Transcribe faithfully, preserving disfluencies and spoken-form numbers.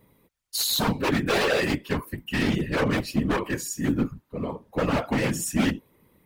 super ideia aí, que eu fiquei realmente enlouquecido quando, quando a conheci.